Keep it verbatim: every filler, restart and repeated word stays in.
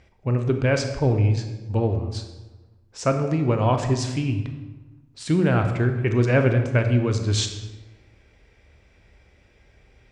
One of the best ponies, Bones, suddenly went off his feed. Soon after, it was evident that he was distraught.